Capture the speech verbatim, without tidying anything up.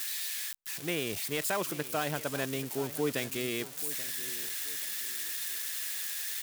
Niin, niin että sä uskot, että tää on ihan tämmönen niin kuin kuitenkin